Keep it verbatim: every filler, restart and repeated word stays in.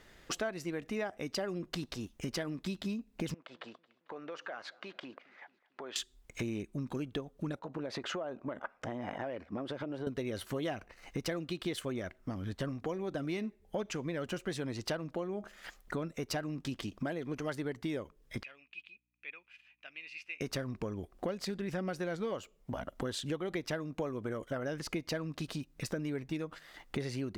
Gustar es divertida, echar un kiki, echar un kiki, ¿qué es un kiki? Con dos Ks, kiki, pues eh, un coito, una cópula sexual, bueno, a ver, vamos a dejarnos de tonterías, follar, echar un kiki es follar, vamos, echar un polvo también, ocho, mira, ocho expresiones, echar un polvo con echar un kiki, ¿vale? Es mucho más divertido echar un kiki, pero también existe echar un polvo. ¿Cuál se utiliza más de las dos? Bueno, pues yo creo que echar un polvo, pero la verdad es que echar un kiki es tan divertido que se sigue utilizando.